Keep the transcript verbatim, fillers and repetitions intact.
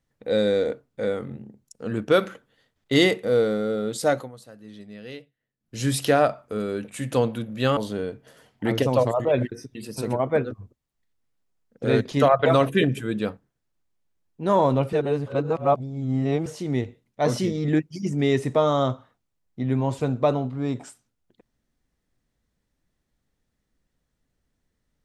euh, euh, le peuple. Et euh, ça a commencé à dégénérer jusqu'à, euh, tu t'en doutes bien, euh, le Ah, mais ça, on se quatorze juillet rappelle. Ça, je me rappelle. mille sept cent quatre-vingt-neuf. Euh, Euh, tu Qui t'en est... rappelles dans le film, tu veux dire? Non, dans le film, là, il est si, mais. Ah Ok. si, ils le disent, mais c'est pas un. Ils le mentionnent pas non plus. ex-